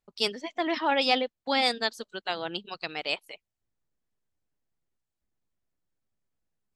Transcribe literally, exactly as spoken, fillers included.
Ok, entonces tal vez ahora ya le pueden dar su protagonismo que merece.